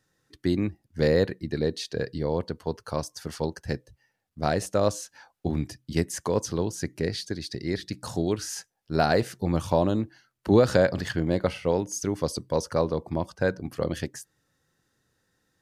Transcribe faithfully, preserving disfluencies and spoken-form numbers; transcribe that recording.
bin. Wer in den letzten Jahren den Podcast verfolgt hat, weiss das. Und jetzt geht es los. Seit gestern ist der erste Kurs live und man kann ihn buchen. Und ich bin mega stolz darauf, was der Pascal da gemacht hat und freue mich extrem